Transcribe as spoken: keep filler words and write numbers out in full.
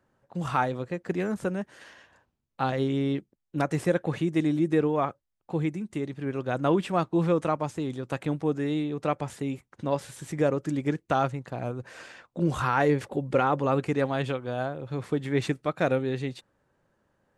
com raiva, que é criança, né? Aí, na terceira corrida, ele liderou a corrida inteira em primeiro lugar. Na última curva, eu ultrapassei ele. Eu taquei um poder e ultrapassei. Nossa, esse garoto, ele gritava em casa, com raiva, ficou brabo lá, não queria mais jogar. Foi divertido pra caramba, e a gente.